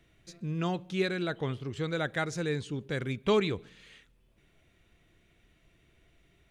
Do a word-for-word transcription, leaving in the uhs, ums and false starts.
no quieren la construcción de la cárcel en su territorio.